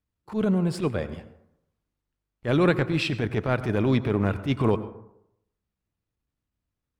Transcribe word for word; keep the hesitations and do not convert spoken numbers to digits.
Curano in Slovenia. E allora capisci perché parti da lui per un articolo